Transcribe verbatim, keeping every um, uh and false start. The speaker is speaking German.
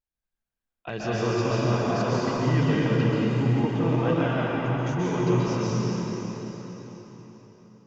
Also sollte man das Kopieren und die Kingbuchgruppe einer Kultur unterziehen.